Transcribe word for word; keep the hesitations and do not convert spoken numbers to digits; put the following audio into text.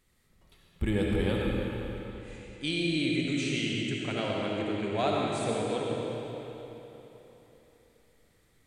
Привет, привет. И ведущий YouTube канала Magnitude One Сома Торгов.